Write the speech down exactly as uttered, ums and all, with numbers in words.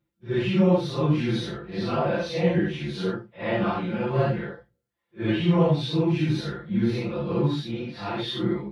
The Huron Slow Juicer is not a standard juicer and not even a blender. The Huron Slow Juicer using the low-speed tie screw